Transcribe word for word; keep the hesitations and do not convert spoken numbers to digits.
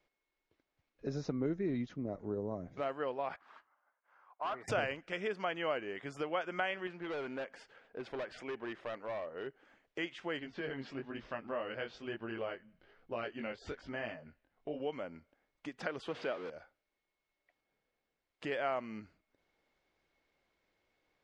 Is this a movie, or are you talking about real life? No, real life. I'm yeah. saying, okay, here's my new idea, because the way, the main reason people go to the next is for like celebrity front row. Each week, instead of having celebrity front row, have celebrity like, like you know, six man or woman. Get Taylor Swift out there. Get um.